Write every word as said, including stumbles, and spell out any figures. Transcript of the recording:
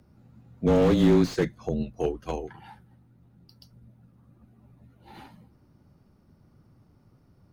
我要食紅葡萄